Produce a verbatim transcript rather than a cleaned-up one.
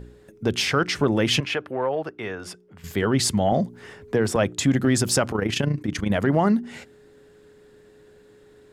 The church relationship world is very small. There's like two degrees of separation between everyone.